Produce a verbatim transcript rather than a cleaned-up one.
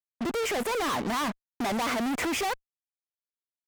你对手在哪儿呢？难道还没出生？